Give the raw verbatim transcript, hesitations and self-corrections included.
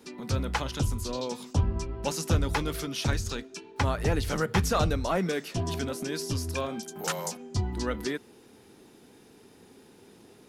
Und deine Punchlines sind's auch. Was ist deine Runde für einen Scheißdreck? Mal ehrlich, wer rappt bitte an dem iMac? Ich bin als nächstes dran. Wow, du rap weh.